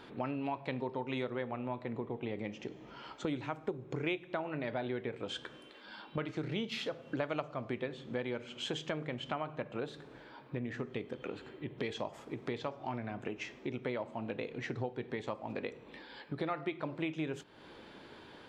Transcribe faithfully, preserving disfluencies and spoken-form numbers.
One mark can go totally your way, one mark can go totally against you. So you'll have to break down and evaluate your risk. But if you reach a level of competence where your system can stomach that risk, then you should take that risk. It pays off. It pays off on an average. It'll pay off on the day. You should hope it pays off on the day. You cannot be completely risk.